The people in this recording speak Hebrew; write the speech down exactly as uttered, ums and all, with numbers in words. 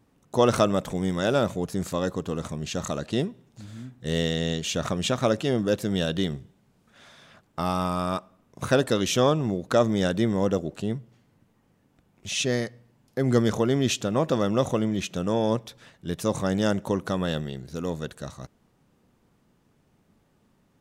כל אחד מהתחומים האלה, אנחנו רוצים לפרק אותו לחמישה חלקים, mm-hmm. שהחמישה חלקים הם בעצם יעדים. החלק הראשון מורכב מיעדים מאוד ארוכים, שהם גם יכולים להשתנות, אבל הם לא יכולים להשתנות לצורך העניין כל כמה ימים. זה לא עובד ככה.